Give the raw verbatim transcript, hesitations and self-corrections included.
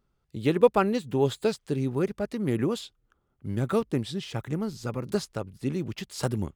ییٚلہ بہٕ پننس دوستس ترٛیٚیہ وہرۍ پتہٕ میوٗلُس مےٚ گوٚو تٔمۍ سٕنٛز شکلہ منٛز زبردست تبدیلی وٕچھتھ صدمہ۔